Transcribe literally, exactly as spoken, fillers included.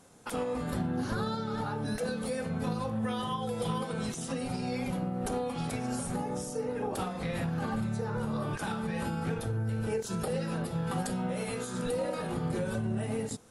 Looking for wrong one you see. She's a sexy walking hot dog, hopping good. It's living, it's living good.